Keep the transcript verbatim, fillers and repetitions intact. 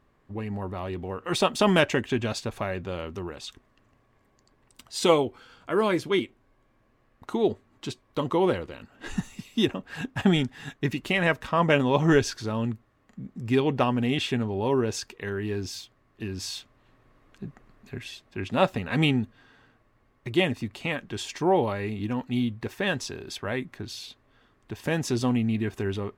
way more valuable, or, or some, some metric to justify the, the risk. So I realized, wait, cool. Just don't go there then. You know, I mean, if you can't have combat in the low risk zone, guild domination of a low risk area is, is there's, there's nothing. I mean, again, if you can't destroy, you don't need defenses, right? Because defenses only need if there's a,